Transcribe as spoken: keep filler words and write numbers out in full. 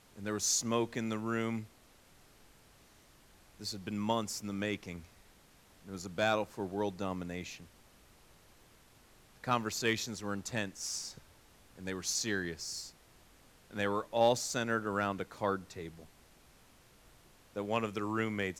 and there was smoke in the room. This had been months in the making. It was a battle for world domination. The conversations were intense, and they were serious, and they were all centered around a card table that one of the roommates